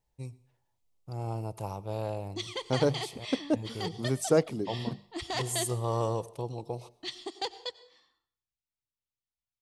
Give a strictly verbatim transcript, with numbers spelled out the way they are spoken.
انا تعبان، مش قادر. بتتسكلت. هما بالظبط هما جم.